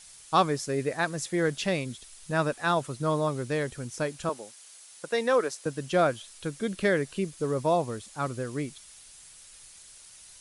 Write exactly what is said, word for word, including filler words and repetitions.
Obviously, the atmosphere had changed now that Alf was no longer there to incite trouble, but they noticed that the judge took good care to keep the revolvers out of their reach.